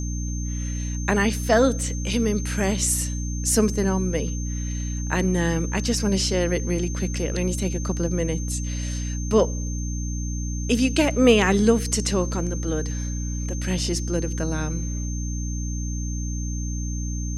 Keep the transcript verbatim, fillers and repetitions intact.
And I felt him impress something on me. And um, I just want to share it really quickly. It'll only take a couple of minutes. But if you get me, I love to talk on the blood, the precious blood of the Lamb.